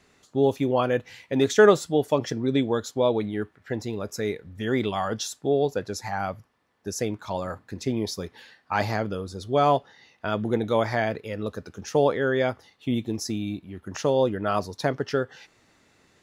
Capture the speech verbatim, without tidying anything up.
spool if you wanted. And the external spool function really works well when you're printing, let's say, very large spools that just have the same color continuously. I have those as well. Uh, we're going to go ahead and look at the control area. Here you can see your control, your nozzle temperature.